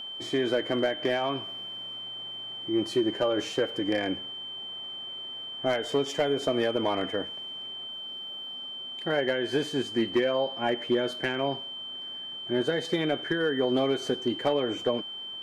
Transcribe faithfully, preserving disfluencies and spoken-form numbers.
As soon as I come back down, you can see the colors shift again. Alright, so let's try this on the other monitor. Alright guys, this is the Dell I P S panel, and as I stand up here you'll notice that the colors don't